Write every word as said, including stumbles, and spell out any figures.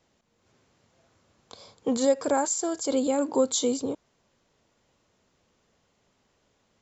джек рассел терьер год жизни